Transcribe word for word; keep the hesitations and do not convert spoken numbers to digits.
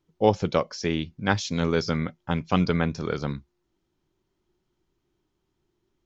orthodoxy, nationalism, and fundamentalism.